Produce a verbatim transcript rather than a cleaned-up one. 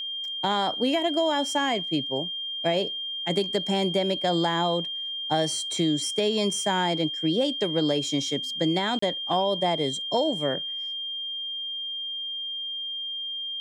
Uh, we got to go outside, people, right? I think the pandemic allowed us to stay inside and create the relationships. But now that all that is over,